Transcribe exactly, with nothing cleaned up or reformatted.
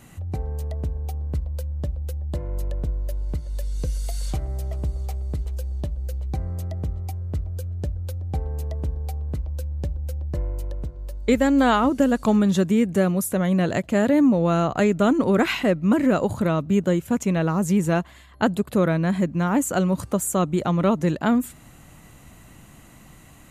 إذن عودة لكم من جديد مستمعينا الأكارم، وأيضا أرحب مرة أخرى بضيفتنا العزيزة الدكتورة ناهد نعس المختصة بأمراض الأنف